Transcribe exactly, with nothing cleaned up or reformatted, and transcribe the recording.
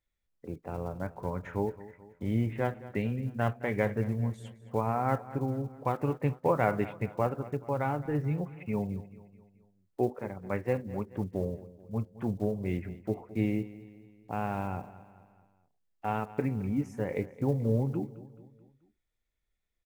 Ele tá lá na Crunchyroll e já tem na pegada de umas quatro, quatro temporadas. Tem quatro temporadas e um filme. Pô, cara, mas é muito bom, muito bom mesmo, porque a, a premissa é que o mundo